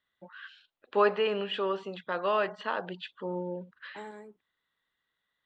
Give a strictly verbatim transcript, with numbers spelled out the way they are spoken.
Poder ir num show, assim, de pagode, sabe, tipo... Ai.